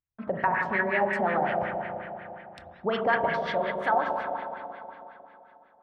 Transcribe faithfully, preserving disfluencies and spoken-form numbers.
The bacteria to like wake up and show itself.